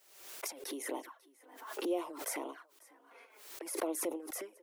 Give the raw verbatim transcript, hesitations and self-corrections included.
Třetí zleva. Jeho cela. Vyspal se v noci?